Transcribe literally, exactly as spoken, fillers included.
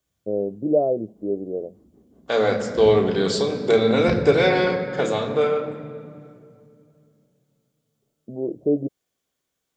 Ee, Billie Eilish diye biliyorum. Evet, doğru biliyorsun. Dırırırıttırı, kazandın. Bu şey